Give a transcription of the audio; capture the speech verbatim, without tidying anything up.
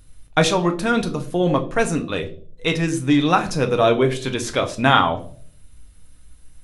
I shall return to the former presently. It is the latter that I wish to discuss now.